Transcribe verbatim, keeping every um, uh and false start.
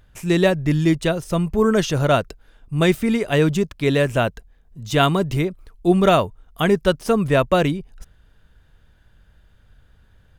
असलेल्या दिल्लीच्या संपूर्ण शहरात मैफिली आयोजित केल्या जात, ज्यामध्ये उमराव आणि तत्सम व्यापारी